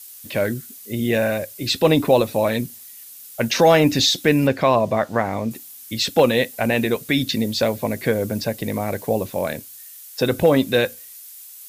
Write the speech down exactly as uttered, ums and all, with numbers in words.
he uh, he spun in qualifying, and trying to spin the car back round, he spun it and ended up beaching himself on a curb and taking him out of qualifying, to the point that